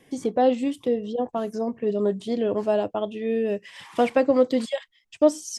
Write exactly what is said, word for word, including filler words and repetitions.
C'est pas juste, euh, viens par exemple dans notre ville, on va à la Part-Dieu. euh, Enfin, je sais pas comment te dire. Je pense